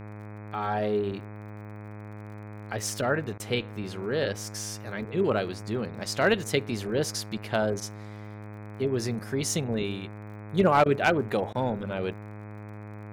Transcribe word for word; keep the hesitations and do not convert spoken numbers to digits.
I I started to take these risks, and I knew what I was doing. I started to take these risks because it was increasingly, you know, I would I would go home and I would